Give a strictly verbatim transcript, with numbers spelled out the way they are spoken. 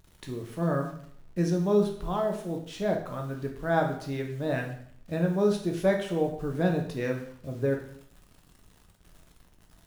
To affirm is a most powerful check on the depravity of men and a most effectual preventative of their